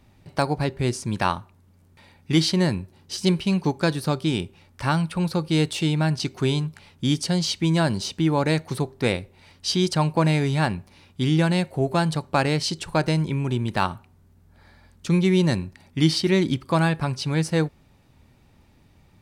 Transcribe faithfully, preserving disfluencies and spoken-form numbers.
했다고 발표했습니다. 리 씨는 시진핑 국가주석이 당 총서기에 취임한 직후인 이천십이년 십이월에 구속돼 시 정권에 의한 일련의 고관 적발에 시초가 된 인물입니다. 중기위는 리 씨를 입건할 방침을 세우고